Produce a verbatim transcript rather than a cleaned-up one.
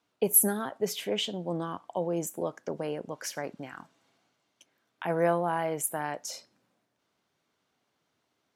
it's not, this tradition will not always look the way it looks right now. I realize that